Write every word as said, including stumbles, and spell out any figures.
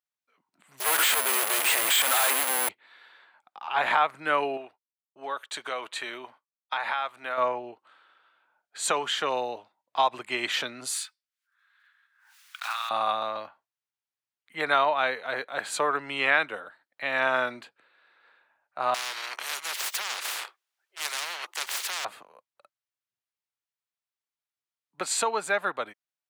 virtually a vacation. I I have no work to go to. I have no social obligations. Uh, you know, I, I, I sort of meander, and um, that's tough. You know, that's tough. But so is everybody.